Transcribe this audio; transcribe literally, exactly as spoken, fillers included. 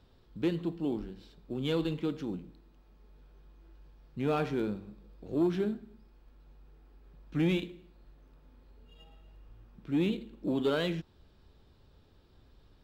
Bento pluges, unieu d'en chioggiull. Nuage rouge, pluie, pluie ou de la neige.